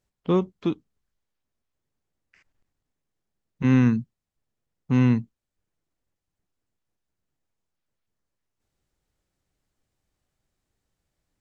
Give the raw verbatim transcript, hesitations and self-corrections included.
तो, तो हम्म। हम्म।